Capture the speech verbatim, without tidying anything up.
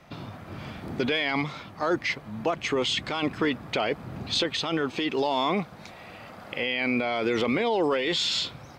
The dam, arch buttress concrete type, six hundred feet long, and uh, there's a mill race